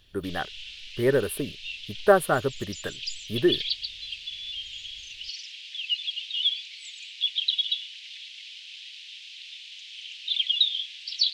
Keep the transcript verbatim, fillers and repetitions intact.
நிறுவினார். பேரரசை இக்தாஸாகப் பிரித்தல் இது